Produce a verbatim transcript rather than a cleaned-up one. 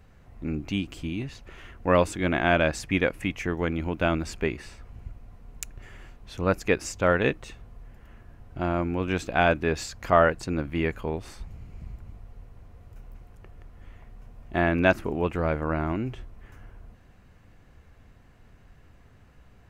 and D keys. We're also going to add a speed up feature when you hold down the space. So let's get started. Um, we'll just add this car, it's in the vehicles. And that's what we'll drive around.